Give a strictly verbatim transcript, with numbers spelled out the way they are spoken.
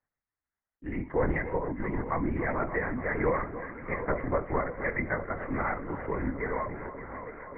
Lituaniako judu familia batean jaioa, Estatu Batuar herritartasuna hartu zuen geroago.